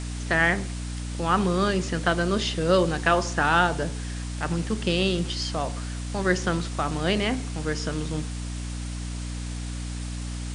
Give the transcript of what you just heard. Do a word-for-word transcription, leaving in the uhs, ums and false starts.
estar com a mãe, sentada no chão, na calçada, tá muito quente, sol. Conversamos com a mãe, né? Conversamos um